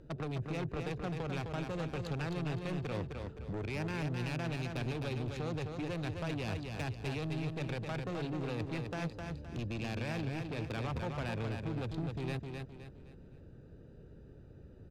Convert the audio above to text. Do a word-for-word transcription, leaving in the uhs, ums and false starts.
provincial protestan por la falta de personal en el centro. Burriana, Almenara, Benicarló y Buxó despiden las fallas. Castellón inicia el reparto del libro de fiestas y Villarreal inicia el trabajo para reducir los incidentes.